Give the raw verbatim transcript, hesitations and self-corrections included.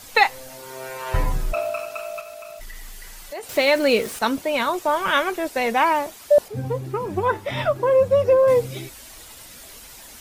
This family is something else. I'm, I'm gonna just say that. What, what is he doing?